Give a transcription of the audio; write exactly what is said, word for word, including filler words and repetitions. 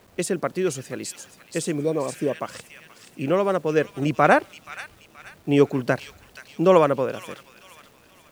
es el Partido Socialista, es Emiliano García Paje. Y no lo van a poder ni parar ni ocultar. No lo van a poder hacer.